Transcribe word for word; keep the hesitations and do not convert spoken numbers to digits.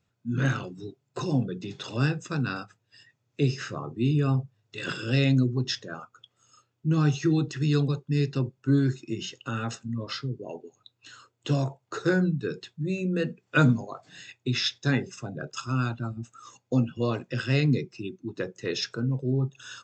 Maar wo komme die Träum vanaf? Ich war wieder, der Regen wird stärker. Na jo, zweihundert Meter bög ich auf nach Chihuahua. Da kommt es wie mit Öngere. Ich steig von der Trade auf und hol Rängekieb ut der Tischken rot